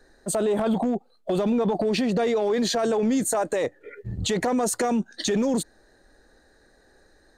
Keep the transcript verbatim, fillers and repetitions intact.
مسلې حل کو خو زمونږ به کوشش دی او انشاءالله امید ساته چې کم از کم چې نور